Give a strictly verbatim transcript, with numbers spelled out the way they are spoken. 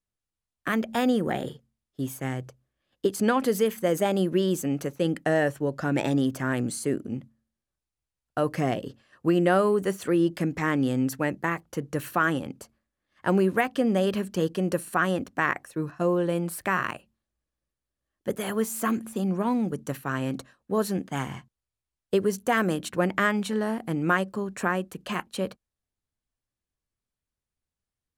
"And anyway," he said, "it's not as if there's any reason to think Earth will come any time soon. Okay, we know the three companions went back to Defiant, and we reckon they'd have taken Defiant back through Hole in Sky. But there was something wrong with Defiant, wasn't there? It was damaged when Angela and Michael tried to catch it."